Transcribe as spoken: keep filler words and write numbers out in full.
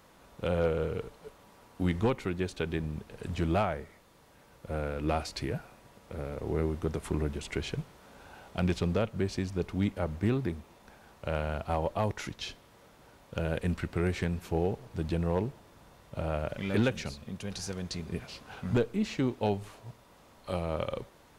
Uh, we got registered in July uh, last year, uh, where we got the full registration. And it's on that basis that we are building uh, our outreach uh, in preparation for the general uh, election in twenty seventeen. Yes. Mm-hmm. The issue of uh,